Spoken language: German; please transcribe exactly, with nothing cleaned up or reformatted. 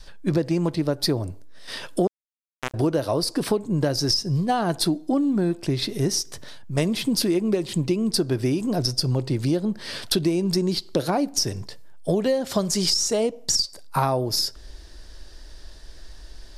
über Demotivation. Und wurde herausgefunden, dass es nahezu unmöglich ist, Menschen zu irgendwelchen Dingen zu bewegen, also zu motivieren, zu denen sie nicht bereit sind oder von sich selbst aus